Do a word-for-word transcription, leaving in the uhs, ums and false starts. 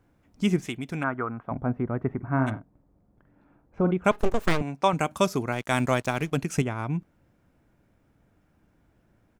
ยี่สิบสี่มิถุนายนสองพันสี่ร้อยเจ็ดสิบห้าสวัสดีครับคุณผู้ฟังต้อนรับเข้าสู่รายการรอยจารึกบันทึกสยาม